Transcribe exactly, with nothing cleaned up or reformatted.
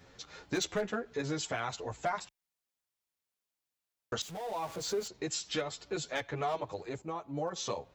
This printer is as fast or faster. For small offices, it's just as economical, if not more so.